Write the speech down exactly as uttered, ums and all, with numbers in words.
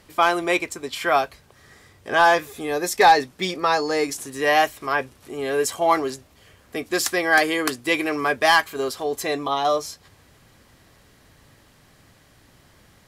We finally make it to the truck. And I've, you know, this guy's beat my legs to death. My, you know, this horn was, I think this thing right here was digging into my back for those whole ten miles.